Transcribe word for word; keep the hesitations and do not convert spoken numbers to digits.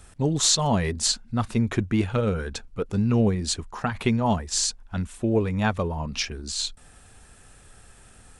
On all sides nothing could be heard but the noise of cracking ice and falling avalanches.